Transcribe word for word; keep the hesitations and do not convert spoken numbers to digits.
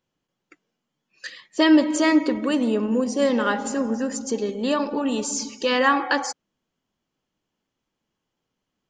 Tamettant n wid yemmuten ɣef tugdut n tlelli ur yessefk ara ad tettwaṭṭef.